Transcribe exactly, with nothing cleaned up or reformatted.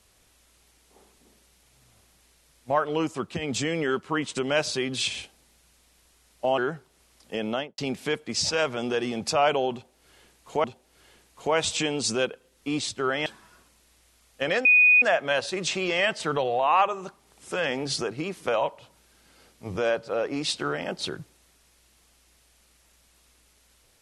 Martin Luther King Junior preached a message on in nineteen fifty-seven that he entitled Questions That Easter Answers. And in that message, he answered a lot of the things that he felt that uh, Easter answered.